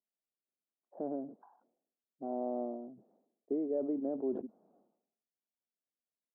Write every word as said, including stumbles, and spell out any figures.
हाँ, ठीक है, अभी मैं पूछ।